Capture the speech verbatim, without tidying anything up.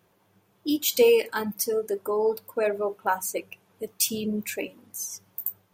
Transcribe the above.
Each day until the Gold Cuervo Classic, the team trains.